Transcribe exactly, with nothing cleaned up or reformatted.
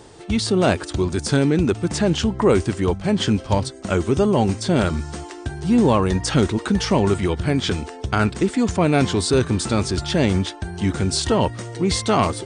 you select will determine the potential growth of your pension pot over the long term. You are in total control of your pension, and if your financial circumstances change, you can stop, restart,